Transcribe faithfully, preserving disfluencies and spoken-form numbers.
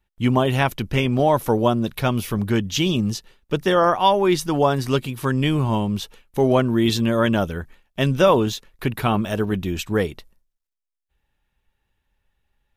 You might have to pay more for one that comes from good genes, but there are always the ones looking for new homes for one reason or another, and those could come at a reduced rate.